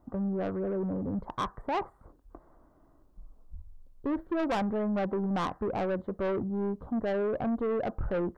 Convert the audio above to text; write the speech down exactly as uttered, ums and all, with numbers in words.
than you are really needing to access. If you're wondering whether you might be eligible, you can go and do a pre